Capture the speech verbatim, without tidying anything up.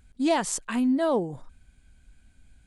Yes, I know.